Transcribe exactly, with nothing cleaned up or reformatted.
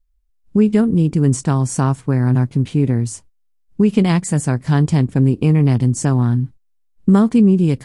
We don't need to install software on our computers. We can access our content from the internet and so on. Multimedia